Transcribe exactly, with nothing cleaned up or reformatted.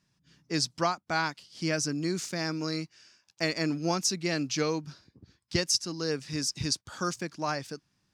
is brought back. He has a new family. And, and once again, Job gets to live his, his perfect life. It,